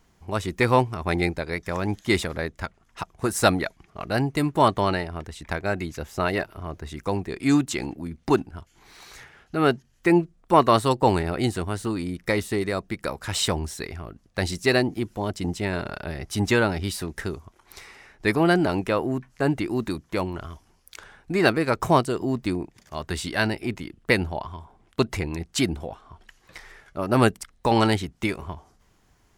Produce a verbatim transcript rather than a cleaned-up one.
我是德峰啊，欢迎大家交阮继续来读学佛三业。啊，咱顶半段呢，哈，就是读到二十三页，哈，就是讲到有情为本哈。那么顶半段所讲的吼，印顺法师伊解说了比较较详细吼，但是这咱一般真正诶，真少人会去思考吼。就讲咱人交宇，咱伫宇宙中啦吼，你若要甲看做宇宙哦，就是安尼一直变化吼，不停的进化吼。哦，那么讲安尼是对吼。